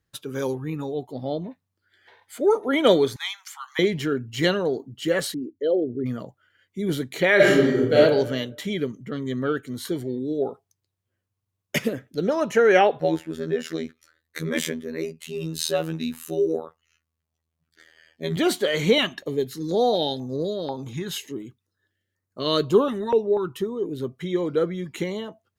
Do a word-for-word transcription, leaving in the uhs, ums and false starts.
of El Reno, Oklahoma. Fort Reno was named for Major General Jesse L. Reno. He was a casualty of the Battle of Antietam during the American Civil War. The military outpost was initially commissioned in eighteen seventy-four. And just a hint of its long, long history. Uh, during World War Two, it was a P O W camp.